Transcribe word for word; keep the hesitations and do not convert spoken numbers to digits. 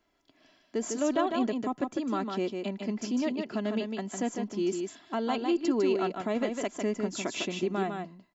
The slowdown in the property market and continued economic uncertainties are likely to weigh on private sector construction demand.